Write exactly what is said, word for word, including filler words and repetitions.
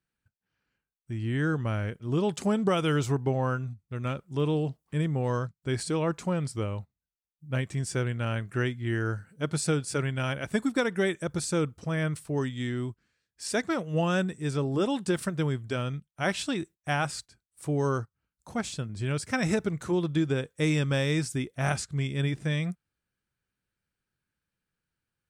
The year my little twin brothers were born. They're not little anymore. They still are twins, though. nineteen seventy-nine, great year. Episode seventy-nine. I think we've got a great episode planned for you. Segment one is a little different than we've done. I actually asked for questions. You know, it's kind of hip and cool to do the A M As, the Ask Me Anything.